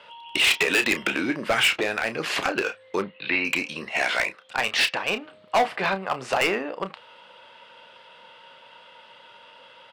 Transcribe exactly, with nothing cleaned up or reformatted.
Ich stelle dem blöden Waschbären eine Falle und lege ihn herein. Ein Stein, aufgehangen am Seil und